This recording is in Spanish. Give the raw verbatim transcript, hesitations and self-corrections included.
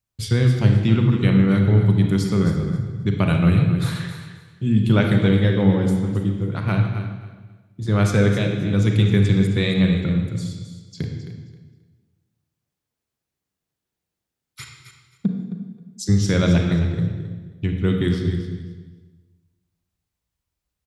Es factible porque a mí me da como un poquito esto de, de paranoia y que la gente venga como este un poquito, ajá, y se me acerca y no sé qué intenciones tengan y todo. Entonces, sí, sincera la gente. Yo creo que sí.